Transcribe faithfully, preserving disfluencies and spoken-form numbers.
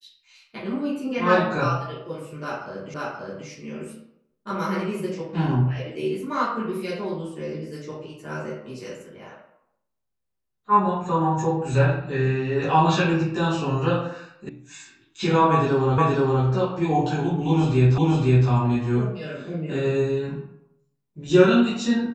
Yani muhitin genel Harika. kuralları konusunda, ııı, düş ııı, düşünüyoruz. Ama, hani, biz de çok bilgi Hımm. sahibi değiliz. Makul bir fiyat olduğu sürece biz de çok itiraz etmeyeceğizdir yani. Tamam, tamam, çok güzel. Eee, anlaşabildikten sonra, eee, kira bedeli olarak bedeli olarak da bir orta yolu buluruz diye buluruz diye tahmin ediyorum. Umuyorum, umuyorum. Eee, yarın için